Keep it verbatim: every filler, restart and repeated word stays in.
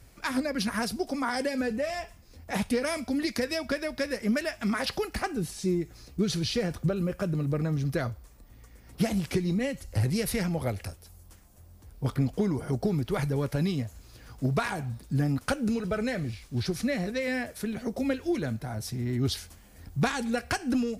احنا باش نحاسبوكم على مدى احترامكم لي كذا وكذا وكذا. اما لا مع شكون تحدث سي يوسف الشاهد قبل ما يقدم البرنامج نتاعو؟ يعني الكلمات هذه فيها مغالطات. وقت نقولوا حكومه وحده وطنيه وبعد لا نقدموا البرنامج، وشفناه هذايا في الحكومه الاولى نتاع سي يوسف، بعد لا قدموا